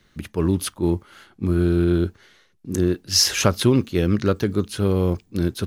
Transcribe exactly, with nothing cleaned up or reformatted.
być po ludzku, z szacunkiem dla tego, co, co